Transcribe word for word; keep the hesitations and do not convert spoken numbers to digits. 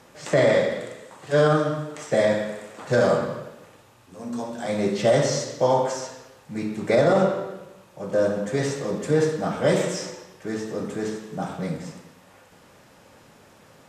Step, Turn, Step, Turn. Nun kommt eine Jazzbox mit Together und dann Twist und Twist nach rechts, Twist und Twist nach links.